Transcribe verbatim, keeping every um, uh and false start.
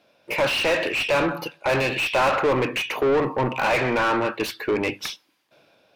Cashett stammt eine Statue mit Thron und Eigenname des Königs.